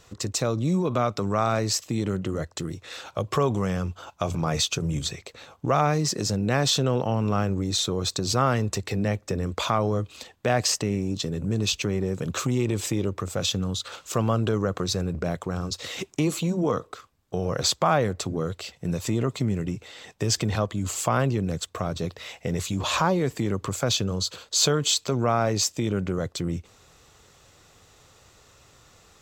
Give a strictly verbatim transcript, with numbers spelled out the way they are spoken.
to tell you about the Rise Theater Directory, a program of Maestra Music. Rise is a national online resource designed to connect and empower backstage and administrative and creative theater professionals from underrepresented backgrounds. If you work or aspire to work in the theater community, this can help you find your next project. And if you hire theater professionals, search the Rise Theater Directory